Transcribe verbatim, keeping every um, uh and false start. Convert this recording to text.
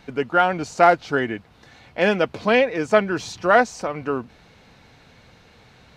The ground is saturated. And then the plant is under stress, under